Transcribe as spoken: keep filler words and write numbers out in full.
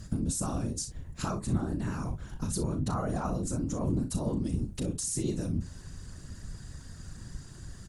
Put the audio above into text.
And besides, how can I now, after what Daria Alexandrovna told me, go to see them?